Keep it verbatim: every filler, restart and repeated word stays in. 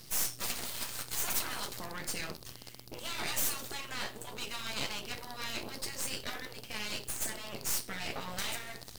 something to look forward to. Here is something that will be going in a giveaway, which is the Urban Decay Setting Spray All-Nighter.